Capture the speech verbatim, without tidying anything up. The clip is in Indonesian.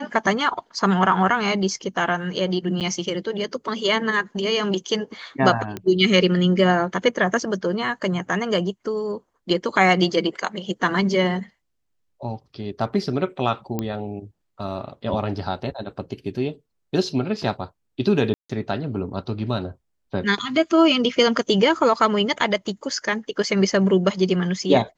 katanya sama orang-orang ya di sekitaran ya di dunia sihir itu dia tuh pengkhianat, dia yang bikin bapak Ya, ibunya Harry meninggal. Tapi ternyata sebetulnya kenyataannya nggak gitu. Dia tuh kayak dijadiin kambing hitam aja. oke. Tapi sebenarnya pelaku yang eh, yang orang jahatnya ada petik gitu ya. Itu sebenarnya siapa? Itu udah ada ceritanya belum atau gimana? Feb? Nah, ada tuh yang di film ketiga kalau kamu ingat ada tikus kan, tikus yang bisa berubah jadi manusia. Ya,